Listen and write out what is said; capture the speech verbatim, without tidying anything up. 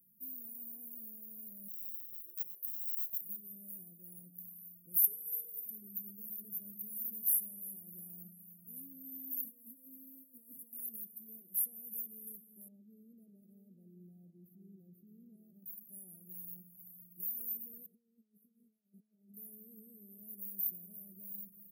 وسيرت الجبال فكانت سرابا إن جهنم كانت مرصادا للطاغين مآبا لابثين فيها أحقابا لا يذوقون فيها بردا ولا شرابا